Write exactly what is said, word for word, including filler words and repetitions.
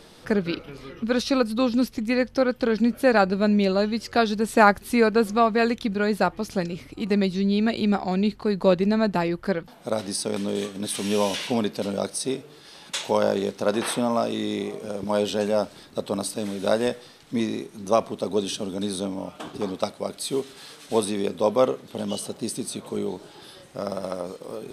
krvi. Vršilac dužnosti direktora tržnice Radovan Milojević kaže da se akciji odazvao veliki broj zaposlenih i da među njima ima onih koji godinama daju krv. Radi se o jednoj nesumnjivo humanitarnoj akciji koja je tradicionalna i moja želja da to nastavimo i dalje. Mi dva puta godišnje organizujemo jednu takvu akciju. Poziv je dobar prema statistici koju